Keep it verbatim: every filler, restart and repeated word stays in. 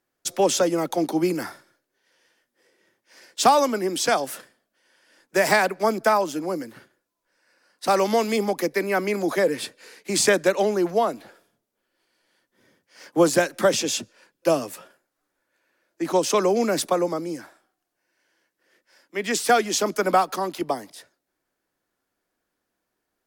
esposa y una concubina. Solomon himself, that had one thousand women. Salomón mismo que tenía mil mujeres. He said that only one was that precious dove. Dijo, solo una es paloma mía. Let me just tell you something about concubines.